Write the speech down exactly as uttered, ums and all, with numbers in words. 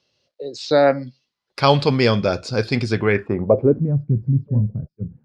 It's um, count on me on that. I think it's a great thing. But let me ask you at least one question.